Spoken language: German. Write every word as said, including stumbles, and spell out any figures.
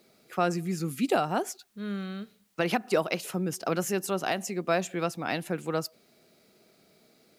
quasi wie so wieder hast. Mhm. Weil ich habe die auch echt vermisst. Aber das ist jetzt so das einzige Beispiel, was mir einfällt, wo das